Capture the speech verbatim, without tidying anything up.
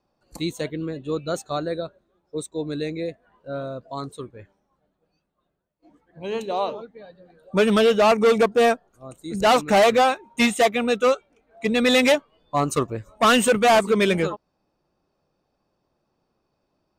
तीस सेकंड में। जो दस खा लेगा उसको मिलेंगे पाँच सौ रुपये। मजेदार मजेदार गोलगप्पे है। दस खाएगा तीस सेकंड में तो कितने मिलेंगे? पाँच सौ रुपये। पाँच सौ रुपये आपको मिलेंगे।